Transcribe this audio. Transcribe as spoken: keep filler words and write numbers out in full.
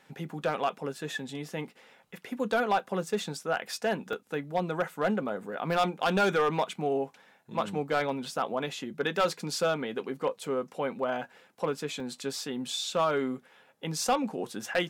and people don't like politicians, and you think, if people don't like politicians to that extent that they won the referendum over it, I mean, I'm, I know there are much more much mm. more going on than just that one issue, but it does concern me that we've got to a point where politicians just seem so, in some quarters, hate